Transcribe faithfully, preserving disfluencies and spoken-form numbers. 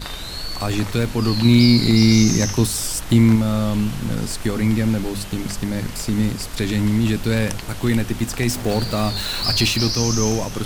A že to je podobný i jako s tím s curingem nebo s, tím, s těmi, s těmi spřeženími, že to je takový netypický sport a, a Češi do toho jdou a prostě